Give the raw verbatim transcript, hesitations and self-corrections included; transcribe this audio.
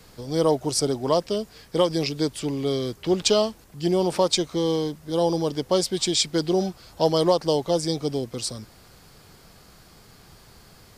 Nu era o cursă regulată, erau din județul Tulcea. Ghinionul face că era un număr de paisprezece și pe drum au mai luat la ocazie încă două persoane.